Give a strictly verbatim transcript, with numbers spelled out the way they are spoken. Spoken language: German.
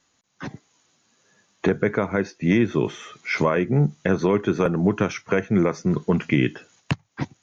Der Bäcker heißt Jesus, schweigen, er sollte seine Mutter sprechen lassen und geht.